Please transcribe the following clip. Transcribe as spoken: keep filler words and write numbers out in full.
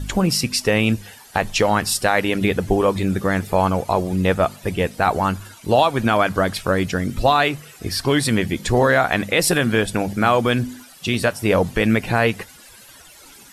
twenty sixteen at Giants Stadium to get the Bulldogs into the grand final. I will never forget that one. Live with no ad breaks free during play, exclusive in Victoria, and Essendon versus North Melbourne. Geez, that's the old Ben McKay.